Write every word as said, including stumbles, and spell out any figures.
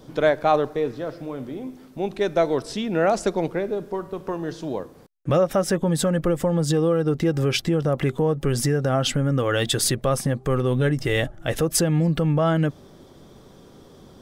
tre, katër, pesë, gjashtë muaj vijim, mund të ketë dakordsi në raste konkrete për të përmirësuar. Balla tha se Komisioni për Reformën Zgjedhore do të jetë vështirë të aplikohet për zgjedhjet e ardhshme vendore, që sipas një përllogaritjeje, ai thotë se mund të mbahen në